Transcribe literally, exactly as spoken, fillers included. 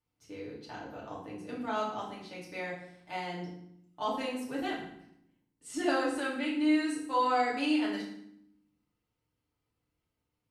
to chat about all things improv, all things Shakespeare, and all things with him. So some big news for me and the